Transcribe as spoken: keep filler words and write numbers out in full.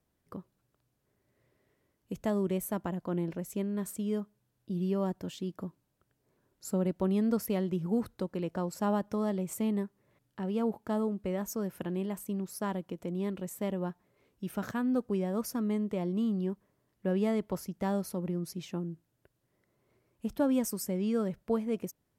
Esta dureza para con el recién nacido hirió a Toshiko. Sobreponiéndose al disgusto que le causaba toda la escena, había buscado un pedazo de franela sin usar que tenía en reserva y, fajando cuidadosamente al niño, lo había depositado sobre un sillón. Esto había sucedido después de que